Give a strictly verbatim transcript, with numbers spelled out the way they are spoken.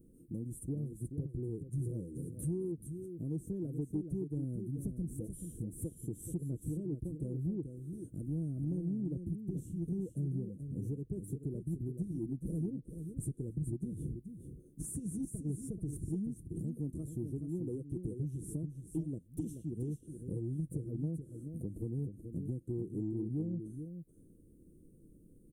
dans l'histoire du peuple d'Israël. Dieu, en effet, l'avait doté d'un, d'une certaine force, une force surnaturelle, au point qu'un jour, eh bien, à main nue, il a pu déchirer un lion. Je répète ce que la Bible dit, et nous croyons ce que la Bible dit. Saisi par le Saint-Esprit, il rencontra ce jeune lion, d'ailleurs, qui était rugissant, et il l'a déchiré, euh, littéralement. Vous comprenez eh bien que le lion